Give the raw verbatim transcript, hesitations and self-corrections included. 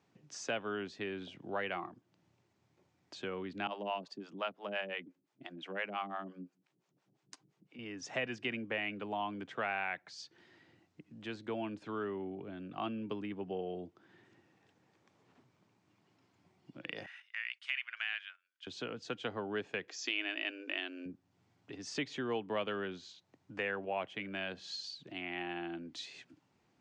severs his right arm. So he's now lost his left leg and his right arm. His head is getting banged along the tracks, just going through an unbelievable... Yeah, you can't even imagine. Just so, it's such a horrific scene, and, and, and his six-year-old brother is there watching this, and